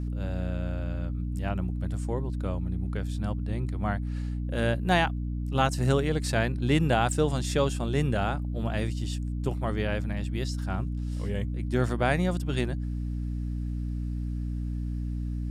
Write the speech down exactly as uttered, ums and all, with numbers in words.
Uh, ja, dan moet ik met een voorbeeld komen. Die moet ik even snel bedenken. Maar, uh, nou ja, laten we heel eerlijk zijn. Linda, veel van de shows van Linda, om eventjes toch maar weer even naar S B S te gaan. Oh jee. Ik durf er bijna niet over te beginnen.